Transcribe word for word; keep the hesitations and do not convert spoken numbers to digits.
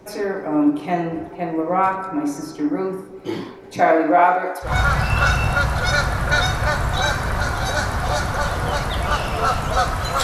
Um, Ken, Ken LaRock, my sister Ruth, Charlie Roberts.